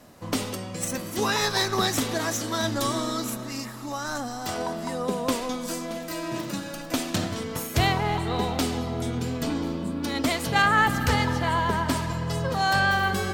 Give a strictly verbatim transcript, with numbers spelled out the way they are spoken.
Se fue de nuestras manos, dijo adiós.